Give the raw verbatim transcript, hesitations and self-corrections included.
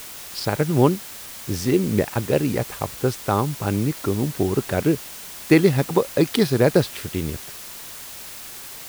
سرن ووٚن ز مےٚ اگر یتھ ہفتس تام پننہ کٲم پوٗرٕ کرٕ تیٚلہ ہیٚکہٕ بہٕ أکس ریتس چھٹی نتھ۔